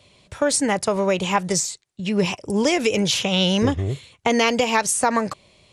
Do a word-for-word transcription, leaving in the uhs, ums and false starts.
person that's overweight have this, you live in shame, mm-hmm. and then to have someone